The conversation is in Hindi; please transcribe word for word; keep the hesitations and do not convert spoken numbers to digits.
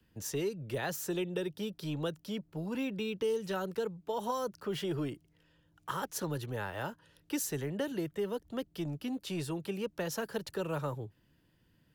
से गैस सिलेंडर की कीमत की पूरी डीटेल जानकर बहुत खुशी हुई। आज समझ में आया कि सिलेंडर लेते वक्त मैं किन किन चीज़ों के लिए पैसा खर्च कर रहा हूँ।